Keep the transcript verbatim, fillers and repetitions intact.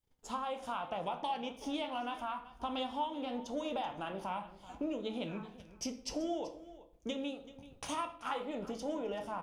ใช่ค่ะแต่ว่าตอนนี้เที่ยงแล้วนะคะทำไมห้องยังชุยแบบนั้นคะหนูยังเห็นทิชชู่ยังมีคราบไอพี่อยู่ในทิชชู่อยู่เลยค่ะ